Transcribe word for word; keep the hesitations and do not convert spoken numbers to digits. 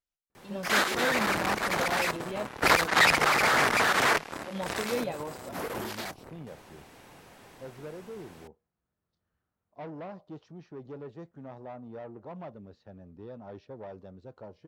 Y no sé, puedo empezar a temporada de lluvia, pero como julio y agosto. Aşkın yapıyor. Ezbere değil bu. Allah geçmiş ve gelecek günahlarını yarlıgamadı mı senin diyen Ayşe validemize karşı